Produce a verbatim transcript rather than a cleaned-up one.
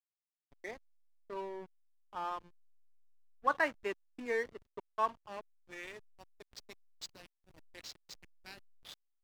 Okay. So, um, what I did here is to come up with a like pessimistic values.